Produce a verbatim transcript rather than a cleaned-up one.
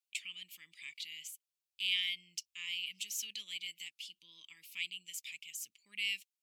trauma-informed practice. And I am just so delighted that people are finding this podcast supportive,